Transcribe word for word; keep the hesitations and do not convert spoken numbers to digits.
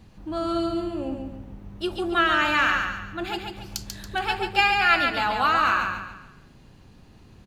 มึงอีคุณมายอ่ะมันให้มันให้กูแก้งานอีกแล้วว่า